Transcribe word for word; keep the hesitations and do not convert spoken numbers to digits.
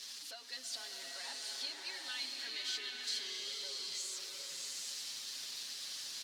Focused on your breath, give your mind permission to release.